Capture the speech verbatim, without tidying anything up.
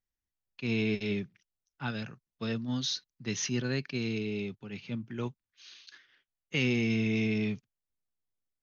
que, a ver, podemos decir de que, por ejemplo, eh,